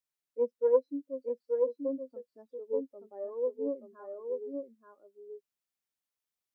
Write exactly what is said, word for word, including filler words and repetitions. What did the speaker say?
Inspiration for inspiration from successful from biology and biology and how evolution